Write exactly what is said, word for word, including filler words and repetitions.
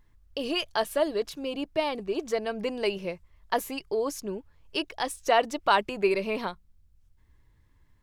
ਇਹ ਅਸਲ ਵਿੱਚ ਮੇਰੀ ਭੈਣ ਦੇ ਜਨਮਦਿਨ ਲਈ ਹੈ। ਅਸੀਂ ਉਸ ਨੂੰ ਇੱਕ ਅਸਚਰਜ ਪਾਰਟੀ ਦੇ ਰਹੇ ਹਾਂ।